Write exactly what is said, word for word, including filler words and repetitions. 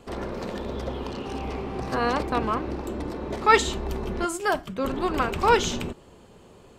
Ha tamam. Koş. Hızlı. Durdurma. Koş.